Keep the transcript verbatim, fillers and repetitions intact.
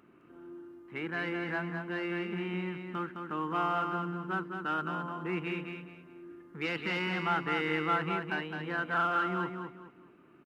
स्थिरैरङ्गैः सुष्ठुवागुंसस्तनूभिः व्यशेम देवहितं यदायुः